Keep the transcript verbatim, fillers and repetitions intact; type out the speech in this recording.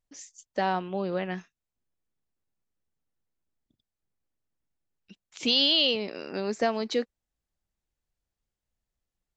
Estaba muy buena. Sí, me gusta mucho.